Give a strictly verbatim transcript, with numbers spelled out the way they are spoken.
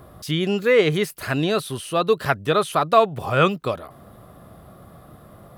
ଚୀନରେ ଏହି ସ୍ଥାନୀୟ ସୁସ୍ୱାଦୁ ଖାଦ୍ୟର ସ୍ୱାଦ ଭୟଙ୍କର।